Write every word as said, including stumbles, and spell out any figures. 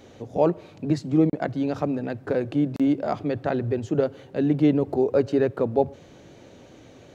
xool gis juróomi at yi nga xam ne nag kii di Ahmed Talib Bensouda liggéey na ko ci rek bopp